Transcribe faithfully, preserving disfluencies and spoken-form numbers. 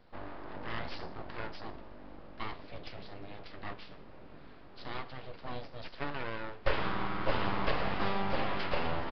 and also upload some back features in the introduction. So after he plays this turnaround,